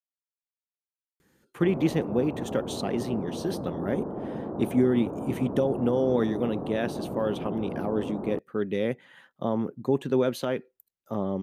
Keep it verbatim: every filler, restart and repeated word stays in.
Pretty decent way to start sizing your system, right? If you already, if you don't know or you're going to guess as far as how many hours you get per day, um, go to the website, um,